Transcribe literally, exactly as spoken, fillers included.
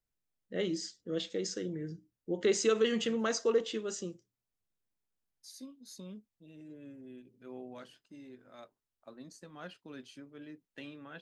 É isso. Eu acho que é isso aí mesmo. O O K C eu vejo um time mais coletivo, assim. Sim, sim. E eu acho que, a- além de ser mais coletivo, ele tem mais